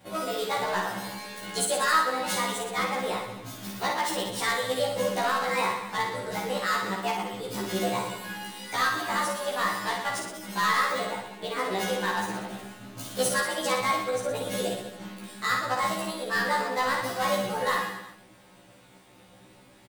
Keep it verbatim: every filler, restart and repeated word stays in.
वो मेरी का दवा था, जिसके बाद उन्होंने शादी से इनकार कर दिया। वर पक्ष ने शादी के लिए खूब दबाव बनाया, परंतु दुल्हन ने आत्महत्या करने की धमकी दे डाली। काफी कहा सुनी के बाद वर पक्ष बारात लेकर बिना दुल्हन के वापस लौट गए। इस मामले की जानकारी पुलिस को नहीं दी गई। आपको बता देते हैं कि मामला अहमदाबाद कोतवाली मोहल्ला